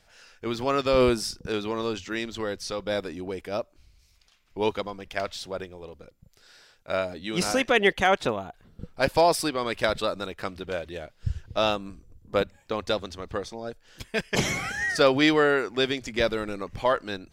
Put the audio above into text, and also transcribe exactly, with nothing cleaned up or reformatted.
It was one of those. It was one of those dreams where it's so bad that you wake up. Woke up on my couch sweating a little bit. Uh, you you sleep I, on your couch a lot. I fall asleep on my couch a lot, and then I come to bed. Yeah, um, but don't delve into my personal life. So we were living together in an apartment